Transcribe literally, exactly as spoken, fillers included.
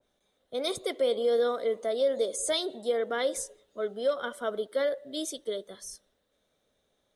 En este período el taller de Saint-Gervais volvió a fabricar bicicletas.